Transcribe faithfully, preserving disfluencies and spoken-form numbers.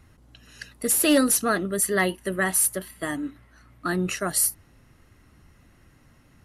The salesman was like the rest of them, untrustworthy.